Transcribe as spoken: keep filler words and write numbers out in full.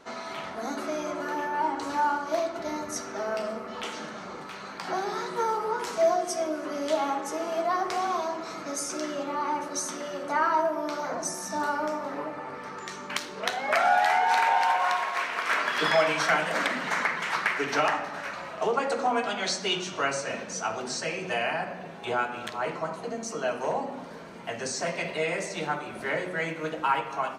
When fever and providence flow, but I know I feel to be emptied again. The seed I've received I will sow. Good morning, Shannon. Good job. I would like to comment on your stage presence. I would say that you have a high confidence level, and the second is you have a very, very good eye contact.